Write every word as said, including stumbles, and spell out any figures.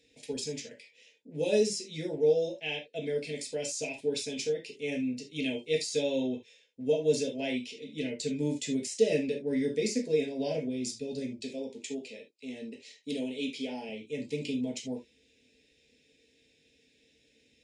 software-centric. Was your role at American Express software-centric? And, you know, if so, what was it like, you know, to move to Extend, where you're basically in a lot of ways building developer toolkit and, you know, an A P I and thinking much more